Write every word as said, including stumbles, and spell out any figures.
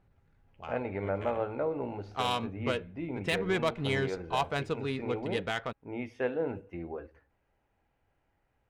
Um, but the Tampa Bay Buccaneers offensively look to get back on.